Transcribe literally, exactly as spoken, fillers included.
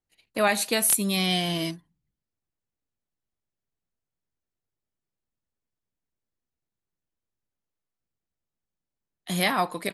Eu acho que assim é. É real, qualquer